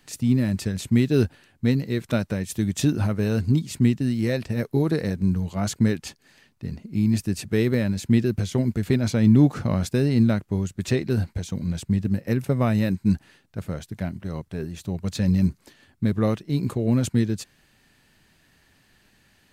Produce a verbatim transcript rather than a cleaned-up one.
stigende antal smittede, men efter at der et stykke tid har været ni smittede i alt, er otte af dem nu raskmeldt. Den eneste tilbageværende smittede person befinder sig i Nuuk og er stadig indlagt på hospitalet. Personen er smittet med alfa-varianten, der første gang blev opdaget i Storbritannien. Med blot én coronasmittet